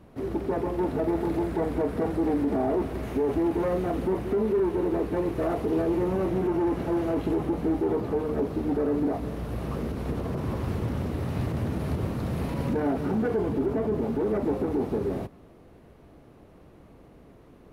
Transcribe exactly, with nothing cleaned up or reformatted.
Kepada sahabat berkumpul kertas turun berai, jadi kalau nak berkumpul guru guru baca kita terlalu lama guru guru saya nak suruh guru guru saya nak suruh barang dia. Nah, anda kalau kita berkumpul, kita berkumpul saja.